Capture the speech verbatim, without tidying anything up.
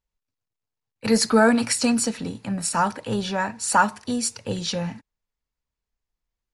It is grown extensively in the South Asia, Southeast Asia,